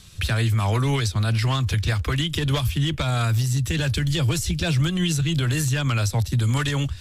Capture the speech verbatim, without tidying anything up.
Pierre-Yves Marollo et son adjointe Claire Polic. Édouard Philippe a visité l'atelier recyclage menuiserie de l'Esiam à la sortie de Mauléon.